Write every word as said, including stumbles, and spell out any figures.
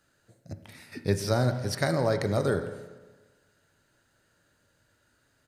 It's uh, it's kind of like another